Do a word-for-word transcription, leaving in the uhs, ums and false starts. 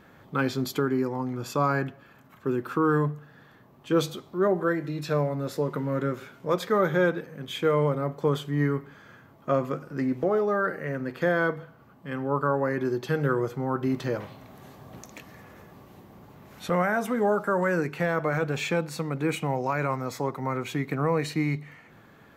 nice and sturdy along the side for the crew. Just real great detail on this locomotive. Let's go ahead and show an up-close view of the boiler and the cab and work our way to the tender with more detail. So as we work our way to the cab, I had to shed some additional light on this locomotive so you can really see